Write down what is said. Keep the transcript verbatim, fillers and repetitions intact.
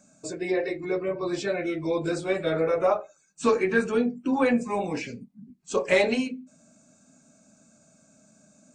Sitting at equilibrium position, it will go this way, da da da da. So it is doing to and fro motion. So any